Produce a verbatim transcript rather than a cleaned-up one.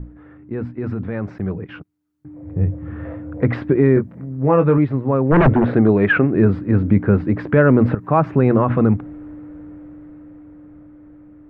is, is advanced simulation. Okay? Exp uh, one of the reasons why I want to do simulation is, is because experiments are costly and often imp